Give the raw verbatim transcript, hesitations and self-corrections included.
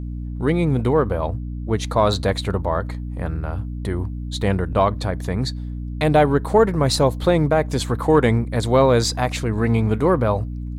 Ringing the doorbell, which caused Dexter to bark and uh, do standard dog-type things, and I recorded myself playing back this recording as well as actually ringing the doorbell,